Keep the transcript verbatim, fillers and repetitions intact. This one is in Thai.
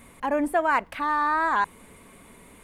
อรุณสวัสดิ์ค่ะ